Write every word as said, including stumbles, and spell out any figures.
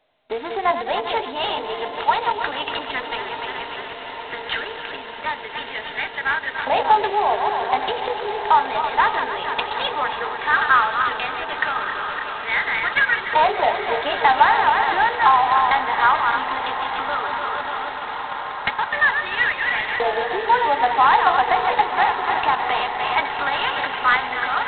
This is an adventure game with a point-and-click interface. The trick is that the video is left about the plate on the wall, and if you click on it suddenly, a keyboard will come out to enter the code. Then, enter the gate alarm, turn off, and the house will explode. The keyboard was a part of a better advanced campaign, and players could find the code